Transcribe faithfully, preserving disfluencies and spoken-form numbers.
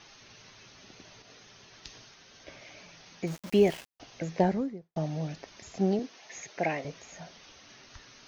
Сбер, здоровье поможет с ним справиться.